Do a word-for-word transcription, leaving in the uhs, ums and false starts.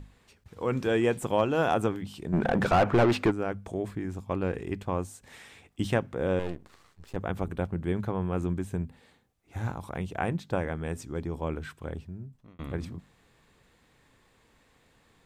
Und äh, jetzt Rolle, also ich, in Greipel habe ich gesagt, Profis, Rolle, Ethos. Ich habe äh, ich hab einfach gedacht, mit wem kann man mal so ein bisschen, ja, auch eigentlich einsteigermäßig über die Rolle sprechen. Mhm. Weil ich